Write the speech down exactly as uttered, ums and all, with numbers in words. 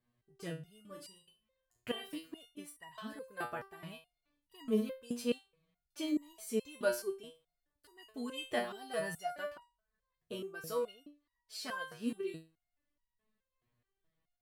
جب بھی مجھے ٹریفک میں اس طرح رکنا پڑتا ہے کہ میرے پیچھے چنئی سٹی بس ہوتی تو میں پوری طرح لرز جاتا تھا۔ ان بسوں میں شاذ ہی بریک